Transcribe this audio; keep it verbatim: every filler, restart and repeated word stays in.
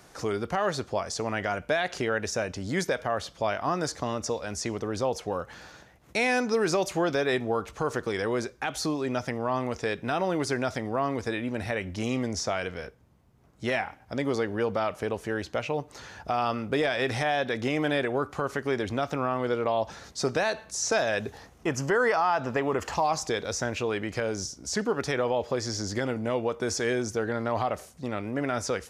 included the power supply. So when I got it back here, I decided to use that power supply on this console and see what the results were. And the results were that it worked perfectly. There was absolutely nothing wrong with it. Not only was there nothing wrong with it, it even had a game inside of it. Yeah, I think it was like Real Bout Fatal Fury Special. Um, but yeah, it had a game in it, it worked perfectly, there's nothing wrong with it at all. So that said, it's very odd that they would have tossed it, essentially, because Super Potato, of all places, is gonna know what this is. They're gonna know how to, you know, maybe not necessarily